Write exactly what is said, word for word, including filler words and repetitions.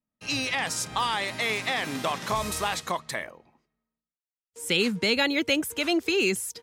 E S I A N dot com slash cocktail. Save big on your Thanksgiving feast,